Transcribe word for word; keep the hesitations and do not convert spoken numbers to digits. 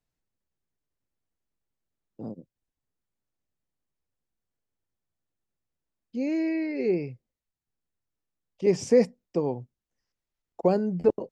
Mm. ¿Qué? ¿Qué es esto? ¿Cuándo?